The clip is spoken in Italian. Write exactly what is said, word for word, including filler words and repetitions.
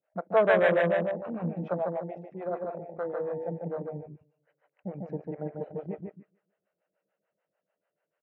Attore diciamo che mi ispira comunque sempre un un sentimento positivo.